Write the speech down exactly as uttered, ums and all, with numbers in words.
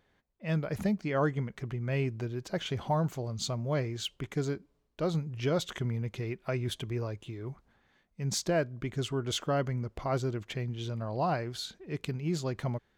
And I think the argument could be made that it's actually harmful in some ways because it doesn't just communicate, I used to be like you. Instead, because we're describing the positive changes in our lives, it can easily come